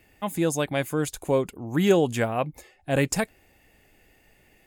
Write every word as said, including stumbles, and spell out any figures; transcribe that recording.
Now feels like my first, quote, real job at a tech